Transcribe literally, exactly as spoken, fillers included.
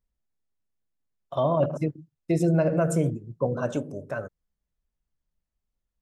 哦，就就是那个那些员工他就不干了。